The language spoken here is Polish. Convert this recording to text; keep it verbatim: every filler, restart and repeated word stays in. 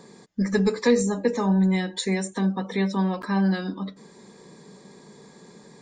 Gdyby ktoś zapytał mnie, czy jestem patriotą lokalnym, odpowiedziałbym